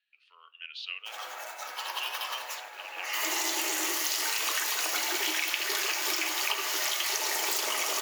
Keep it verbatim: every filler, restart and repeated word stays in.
for Minnesota.